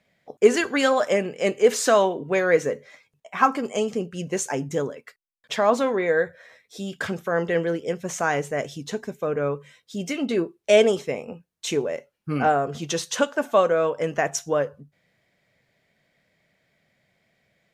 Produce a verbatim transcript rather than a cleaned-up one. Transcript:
Is it real? And, and if so, where is it? How can anything be this idyllic? Charles O'Rear, he confirmed and really emphasized that he took the photo. He didn't do anything to it. Hmm. Um, he just took the photo, and that's what